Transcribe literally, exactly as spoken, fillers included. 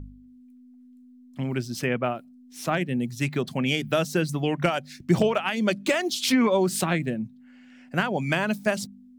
And what does it say about Sidon? Ezekiel twenty-eight, thus says the Lord God, behold, I am against you, O Sidon, and I will manifest